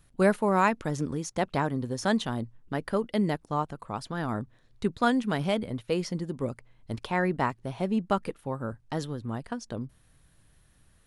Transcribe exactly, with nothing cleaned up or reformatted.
Wherefore I presently stepped out into the sunshine, my coat and neckcloth across my arm, to plunge my head and face into the brook, and carry back the heavy bucket for her, as was my custom.